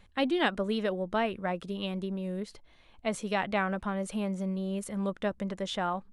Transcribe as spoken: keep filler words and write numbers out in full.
"I do not believe it will bite," Raggedy Andy mused, as he got down upon his hands and knees and looked up into the shell.